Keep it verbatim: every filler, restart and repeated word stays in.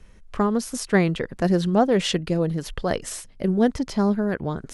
promised the stranger that his mother should go in his place, and went to tell her at once.